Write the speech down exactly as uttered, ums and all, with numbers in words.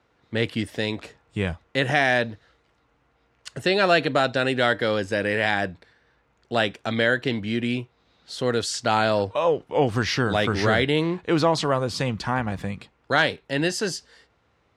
make you think. Yeah. It had... The thing I like about Donnie Darko is that it had, like, American Beauty sort of style. Oh, oh, for sure. Like, for sure. Writing. It was also around the same time, I think. Right. And this is...